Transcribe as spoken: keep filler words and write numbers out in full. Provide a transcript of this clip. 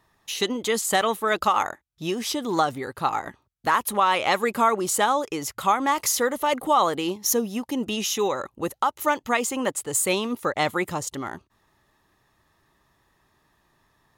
shouldn't just settle for a car. You should love your car. That's why every car we sell is CarMax certified quality, so you can be sure with upfront pricing that's the same for every customer.